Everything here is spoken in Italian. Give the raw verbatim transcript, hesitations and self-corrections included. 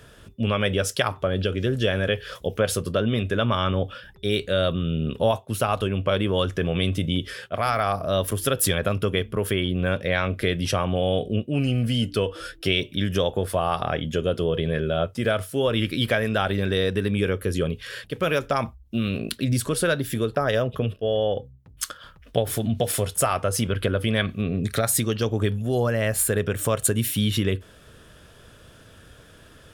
una media schiappa nei giochi del genere, ho perso totalmente la mano e um, ho accusato in un paio di volte momenti di rara uh, frustrazione, tanto che Profane è anche, diciamo, un, un invito che il gioco fa ai giocatori nel tirar fuori i, i calendari nelle, delle migliori occasioni, che poi in realtà mh, il discorso della difficoltà è anche un po' Un po', fo- un po' forzata, sì, perché alla fine mh, il classico gioco che vuole essere per forza difficile.